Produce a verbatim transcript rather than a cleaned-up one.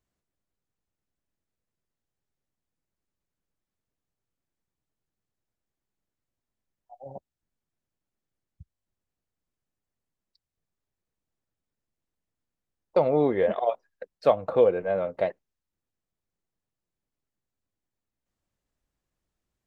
动物园哦，撞客的那种感觉。